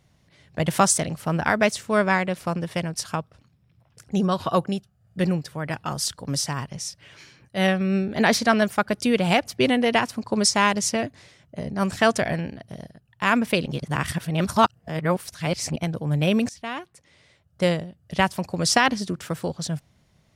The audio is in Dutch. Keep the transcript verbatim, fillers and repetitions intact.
Bij de vaststelling van de arbeidsvoorwaarden van de vennootschap, die mogen ook niet benoemd worden als commissaris. Um, en als je dan een vacature hebt binnen de Raad van Commissarissen, uh, dan geldt er een uh, aanbeveling in de dagen van de hoofdgeving en de ondernemingsraad. De Raad van Commissarissen doet vervolgens een